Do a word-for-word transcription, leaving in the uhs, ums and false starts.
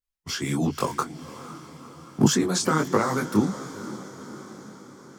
Útok. Musíme stát práve tu?